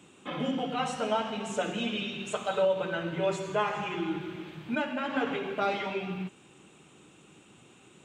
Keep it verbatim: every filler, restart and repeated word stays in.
Bubukas ng ating sarili sa kalooban ng Diyos dahil nananabik tayong